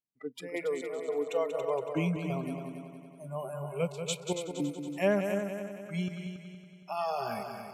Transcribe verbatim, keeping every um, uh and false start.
potatoes, and we're talking about bean counting. You know, and let's explore the F B I.